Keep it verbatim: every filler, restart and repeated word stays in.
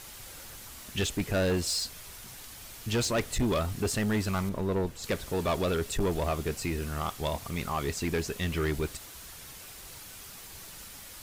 just because, just like Tua, the same reason I'm a little skeptical about whether Tua will have a good season or not. Well, I mean, obviously there's the injury with